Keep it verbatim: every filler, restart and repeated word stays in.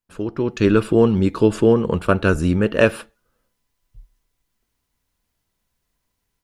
Foto, Telefon, Mikrofon und Fantasie mit F